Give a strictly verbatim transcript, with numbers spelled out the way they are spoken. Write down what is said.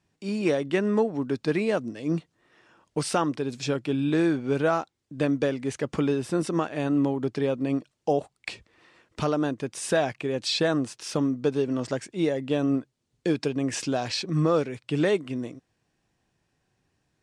egen mordutredning och samtidigt försöker lura den belgiska polisen som har en mordutredning och parlamentets säkerhetstjänst som bedriver någon slags egen utredning slash mörkläggning.